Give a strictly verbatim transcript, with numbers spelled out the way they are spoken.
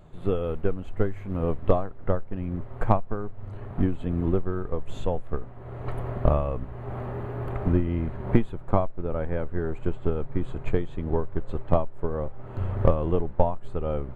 This is a demonstration of dark darkening copper using liver of sulfur. Uh, the piece of copper that I have here is just a piece of chasing work. It's a top for a, a little box that I've